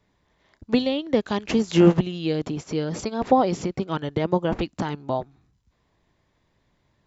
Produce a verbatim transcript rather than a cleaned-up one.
belaying the country's Jubilee Year this year Singapore is sitting on a demographic time bomb